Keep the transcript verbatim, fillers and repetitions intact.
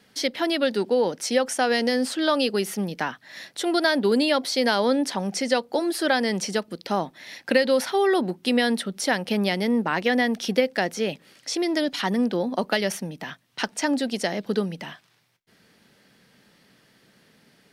시 편입을 두고 지역사회는 술렁이고 있습니다. 충분한 논의 없이 나온 정치적 꼼수라는 지적부터 그래도 서울로 묶이면 좋지 않겠냐는 막연한 기대까지 시민들 반응도 엇갈렸습니다. 박창주 기자의 보도입니다.